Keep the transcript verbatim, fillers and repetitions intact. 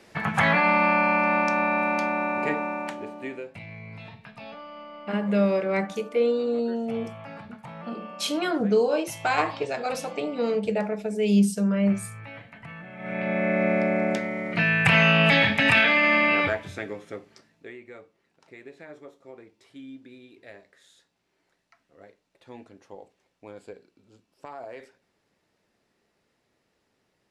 Okay, let's do the... Adoro. Aqui tem... Tinham dois parques, agora só tem um que dá para fazer isso, mas... Now back to single, so there you go. Okay, this has what's called a T B X, right? Tone control. When it's at five,